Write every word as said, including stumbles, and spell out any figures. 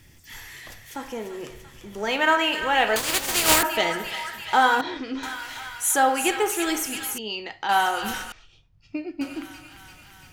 Fucking blame it on the, whatever, leave it to the orphan. Um, so we get this really sweet scene of